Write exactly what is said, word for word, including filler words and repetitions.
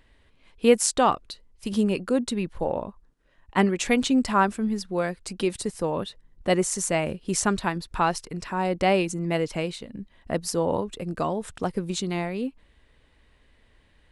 He had stopped, thinking it good to be poor, and retrenching time from his work to give to thought, that is to say, he sometimes passed entire days in meditation, absorbed, engulfed like a visionary.